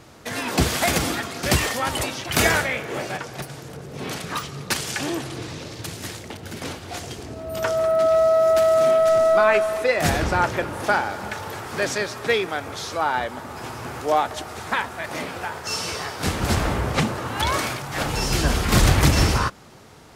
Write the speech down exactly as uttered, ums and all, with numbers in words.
Quanti schiavi! My fears are confirmed. This is demon slime. What perfect luck!